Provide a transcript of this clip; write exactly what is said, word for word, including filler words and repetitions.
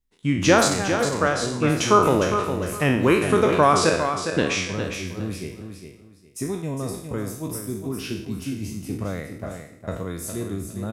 You just, yeah, just press interpolate and wait for the process to finish. Сегодня у нас в производстве больше пятидесяти проектов, которые следуют на